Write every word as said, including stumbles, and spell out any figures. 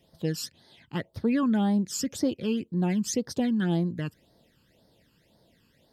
office at three oh nine, six eight eight, nine six nine nine. That's